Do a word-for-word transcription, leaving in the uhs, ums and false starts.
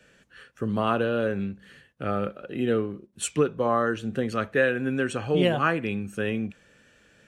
from Mata and, uh, you know, split bars and things like that. And then there's a whole yeah. lighting thing.